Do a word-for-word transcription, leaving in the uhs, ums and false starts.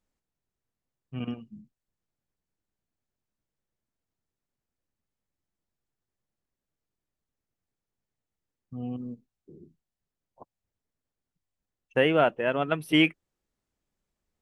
हम्म। हम्म। सही बात है यार, मतलब सीख